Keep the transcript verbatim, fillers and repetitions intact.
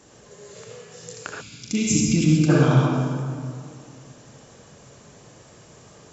тридцать первый канал.